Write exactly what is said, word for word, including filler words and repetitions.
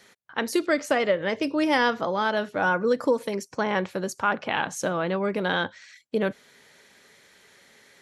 I'm super excited. And I think we have a lot of uh, really cool things planned for this podcast. So I know we're going to, you know,